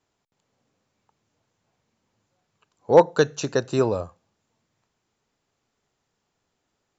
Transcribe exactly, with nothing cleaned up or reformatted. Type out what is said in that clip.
okko чикатило